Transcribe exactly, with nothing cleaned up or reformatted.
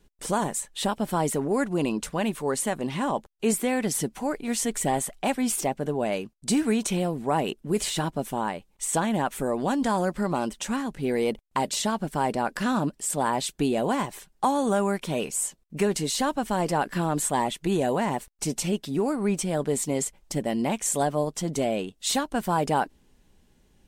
Plus, Shopify's award-winning twenty-four seven help is there to support your success every step of the way. Do retail right with Shopify. Sign up for a one dollar per month trial period at shopify.com slash BOF, all lowercase. Go to shopify.com slash BOF to take your retail business to the next level today. Shopify dot com